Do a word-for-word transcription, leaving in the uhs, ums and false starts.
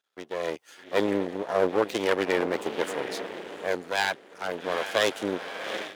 every day, and you are working every day to make a difference. And that I want to thank you